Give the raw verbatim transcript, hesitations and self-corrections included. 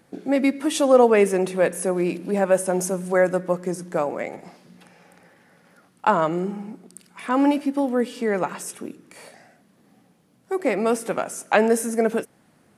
maybe push a little ways into it so we, we have a sense of where the book is going. Um, how many people were here last week? Okay, most of us. And this is going to put